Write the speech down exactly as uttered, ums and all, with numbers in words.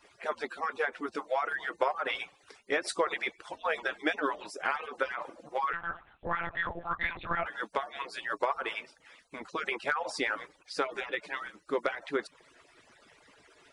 comes in contact with the water in your body, it's going to be pulling the minerals out of that water, out of your organs or out of your bones in your body, including calcium, so that it can go back to its